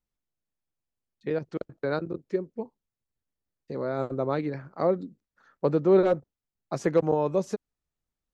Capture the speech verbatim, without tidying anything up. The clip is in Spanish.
Sí, la estuve entrenando un tiempo y bueno, anda máquina. Ahora, cuando tuve la- hace como doce